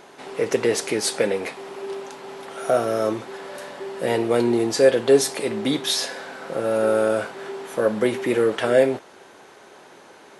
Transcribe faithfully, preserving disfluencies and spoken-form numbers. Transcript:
if the disk is spinning. Um, and when you insert a disk, it beeps uh, for a brief period of time.